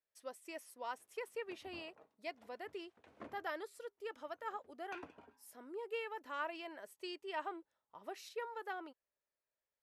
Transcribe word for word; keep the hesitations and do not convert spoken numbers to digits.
स्वस्य स्वास्थ्यस्य विषये यत् वदति तदनुसृत्य भवतः उदरं सम्यगेव धारयन् अस्तीति अहम् अवश्यं वदामि।